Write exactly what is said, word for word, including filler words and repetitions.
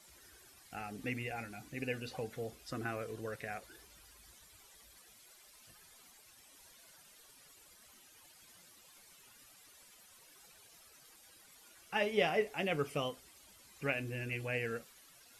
Um, maybe, I don't know, maybe they were just hopeful somehow it would work out. I, yeah, I, I never felt threatened in any way or